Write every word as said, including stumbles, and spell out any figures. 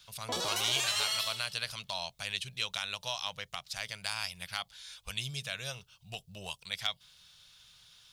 ฟังอยู่ตอนนี้นะครับแล้วก็น่าจะได้คำตอบไปในชุดเดียวกันแล้วก็เอาไปปรับใช้กันได้นะครับวันนี้มีแต่เรื่องบวกๆนะครับ